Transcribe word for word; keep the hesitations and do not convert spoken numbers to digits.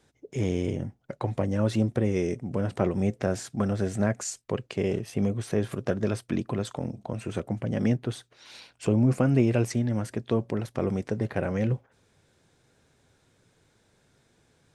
eh, acompañado siempre de buenas palomitas, buenos snacks, porque sí me gusta disfrutar de las películas con, con sus acompañamientos. Soy muy fan de ir al cine más que todo por las palomitas de caramelo.